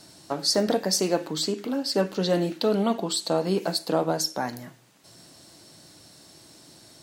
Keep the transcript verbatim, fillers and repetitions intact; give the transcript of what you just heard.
sempre que siga possible si el progenitor no custodi es troba a Espanya.